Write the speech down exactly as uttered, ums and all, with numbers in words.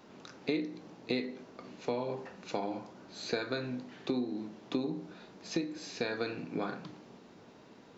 eight eight four four seven two two six seven one